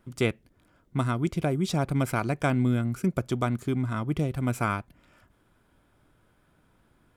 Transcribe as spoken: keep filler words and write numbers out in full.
เจ็ดมหาวิทยาลัยวิชาธรรมศาสตร์และการเมืองซึ่งปัจจุบันคือมหาวิทยาลัยธรรมศาสตร์